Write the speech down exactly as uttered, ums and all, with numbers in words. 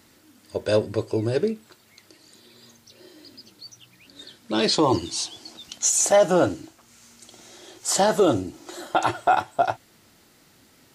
or belt buckle maybe. Nice ones. Seven. Seven.